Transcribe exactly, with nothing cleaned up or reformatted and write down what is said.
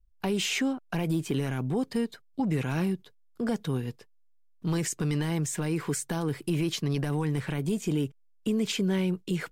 А еще родители работают, убирают, готовят. Мы вспоминаем своих усталых и вечно недовольных родителей и начинаем их